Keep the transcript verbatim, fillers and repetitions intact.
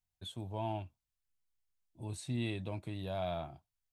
Souvent aussi, donc il y a